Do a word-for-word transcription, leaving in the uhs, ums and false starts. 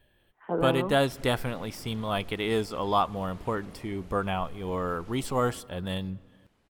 Hello? But it does definitely seem like it is a lot more important to burn out your resource and then